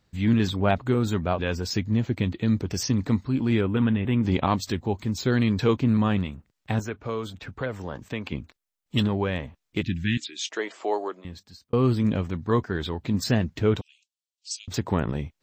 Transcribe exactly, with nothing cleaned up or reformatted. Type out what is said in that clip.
Uniswap goes about as a significant impetus in completely eliminating the obstacle concerning token mining, as opposed to prevalent thinking. In a way, it advances straightforwardness, disposing of the brokers or consent totally. Subsequently,